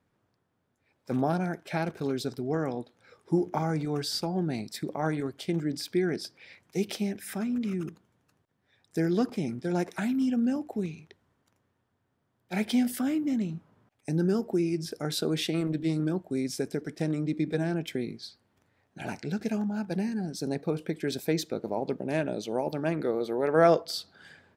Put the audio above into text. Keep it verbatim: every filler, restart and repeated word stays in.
The monarch caterpillars of the world, who are your soulmates, who are your kindred spirits, they can't find you. They're looking. They're like, I need a milkweed, but I can't find any. And the milkweeds are so ashamed of being milkweeds that they're pretending to be banana trees. They're like, look at all my bananas. And they post pictures of Facebook of all their bananas or all their mangoes or whatever else.